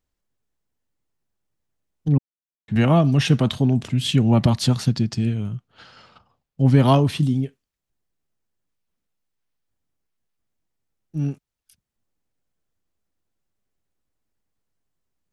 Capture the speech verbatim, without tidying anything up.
Donc, tu verras, moi je sais pas trop non plus si on va partir cet été. euh, On verra au feeling. Mm.